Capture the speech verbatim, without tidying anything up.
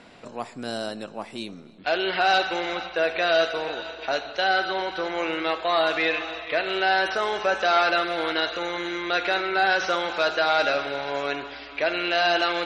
الرحمن الرحيم. ألهاكم التكاثر حتى زرتم المقابر كلا سوف تعلمون ثم كلا سوف تعلمون كلا لو